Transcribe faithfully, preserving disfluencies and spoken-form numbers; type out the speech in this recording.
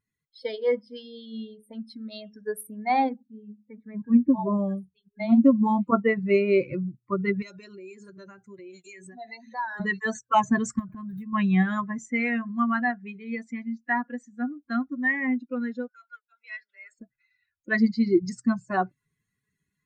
cheia de sentimentos, assim, né? De sentimentos muito bons, bom. Assim, né? Muito bom poder ver, poder ver a beleza da natureza. É verdade. Poder ver os pássaros cantando de manhã. Vai ser uma maravilha. E assim, a gente estava precisando tanto, né? A gente planejou tanto uma viagem dessa para a gente descansar.